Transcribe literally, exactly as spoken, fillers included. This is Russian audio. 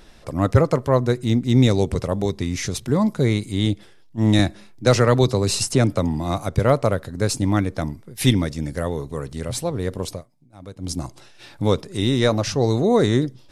Но оператор, правда, имел опыт работы еще с пленкой и даже работал ассистентом оператора, когда снимали там фильм один игровой в городе Ярославле, я просто об этом знал. Вот, и я нашел его, и